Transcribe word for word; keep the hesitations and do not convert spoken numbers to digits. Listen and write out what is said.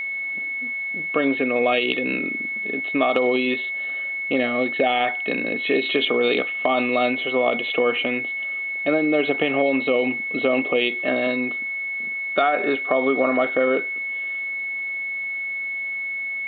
brings in the light, and it's not always, you know, exact, and it's just, it's just a really a fun lens. There's a lot of distortions. And then there's a pinhole and zone, zone plate, and that is probably one of my favorite